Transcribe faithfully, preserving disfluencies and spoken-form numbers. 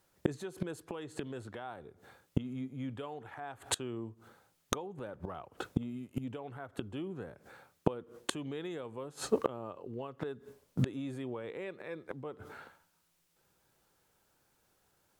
It's just misplaced and misguided. You, you, you don't have to go that route. You, you don't have to do that. But too many of us uh, want it the easy way. And, and, but